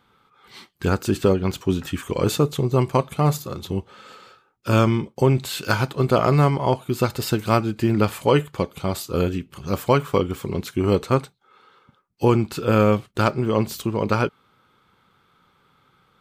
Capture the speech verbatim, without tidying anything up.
Der hat sich da ganz positiv geäußert zu unserem Podcast. Also ähm, und er hat unter anderem auch gesagt, dass er gerade den Lafroig-Podcast, äh, die Lafroig-Folge von uns gehört hat. Und äh, da hatten wir uns drüber unterhalten.